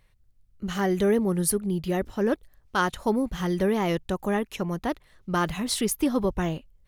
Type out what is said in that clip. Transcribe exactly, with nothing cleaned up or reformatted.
ভালদৰে মনোযোগ নিদিয়াৰ ফলত পাঠসমূহ ভালদৰে আয়ত্ত কৰাৰ ক্ষমতাত বাধাৰ সৃষ্টি হ'ব পাৰে।